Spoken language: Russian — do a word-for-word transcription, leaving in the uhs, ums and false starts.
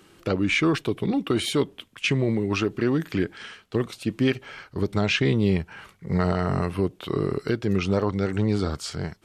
там еще что-то. Ну, то есть все, к чему мы уже привыкли, только теперь в отношении вот этой международной организации.